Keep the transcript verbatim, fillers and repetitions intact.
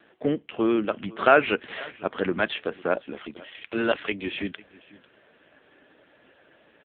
contre l'arbitrage après le match face à l'Afrique du Sud.